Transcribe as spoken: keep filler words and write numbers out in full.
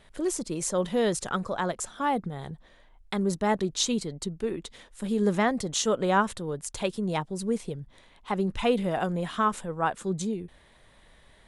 Felicity sold hers to Uncle Alec's hired man, and was badly cheated to boot, for he levanted shortly afterwards, taking the apples with him, having paid her only half her rightful due.